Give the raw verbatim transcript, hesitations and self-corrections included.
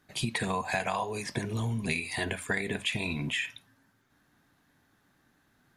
Akito had always been lonely and afraid of change.